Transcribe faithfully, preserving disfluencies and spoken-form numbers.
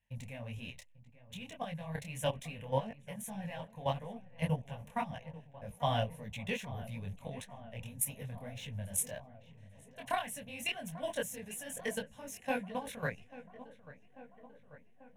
to go ahead. Gender Minorities Aotearoa, Inside Out Koaro and Auckland Pride have filed for a judicial review in court against the Immigration Minister. The price of New Zealand's water services is a postcode lottery.